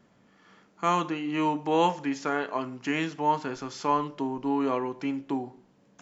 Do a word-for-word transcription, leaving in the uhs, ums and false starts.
how did you both decide on James Bond as a song to do your routine to